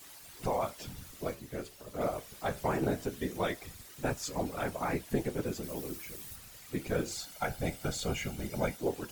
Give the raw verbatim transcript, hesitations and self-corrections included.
thought, like you guys brought up, I find that to be like, that's, um, I, I think of it as an illusion, because I think the social media, like what we're